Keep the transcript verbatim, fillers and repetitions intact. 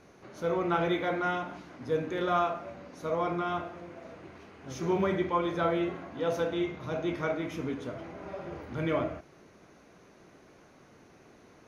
सर्व नागरिकांना, जनतेला सर्वांना शुभमय दीपावली जावी यासाठी हार्दिक हार्दिक शुभेच्छा। धन्यवाद।